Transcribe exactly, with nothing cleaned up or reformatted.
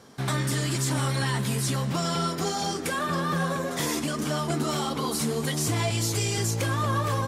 Under your tongue like it's your bubble gum. You're blowing bubbles till the taste is gone.